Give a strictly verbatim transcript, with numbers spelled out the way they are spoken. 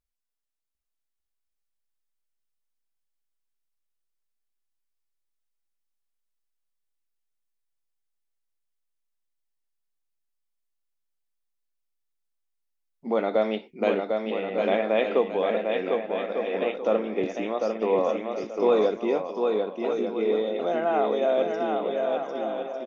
Bueno, Cami, dale, bueno, Cami, bueno, te agradezco por, agradezco por el brainstorming que hicimos, estuvo, estuvo divertido, estuvo divertido, así que, bueno, nada, voy a ver si, voy a ver si